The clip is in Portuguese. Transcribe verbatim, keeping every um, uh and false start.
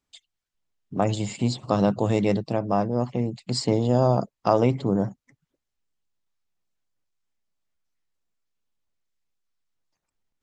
Mais difícil por causa da correria do trabalho, eu acredito que seja a leitura.